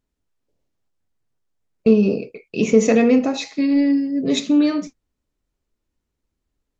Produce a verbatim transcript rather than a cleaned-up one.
E, e sinceramente acho que neste momento